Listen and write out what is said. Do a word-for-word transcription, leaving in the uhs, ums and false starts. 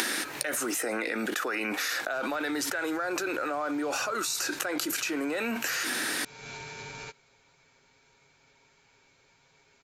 everything in between. Uh, my name is Danny Randon and I'm your host. Thank you for tuning in.